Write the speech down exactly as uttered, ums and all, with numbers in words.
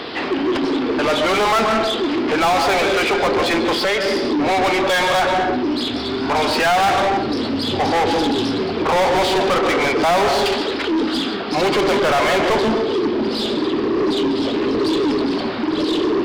de las Lululemon, de la once veintiocho cuatrocientos seis, muy bonita hembra, bronceada, ojos rojos super pigmentados, mucho temperamento.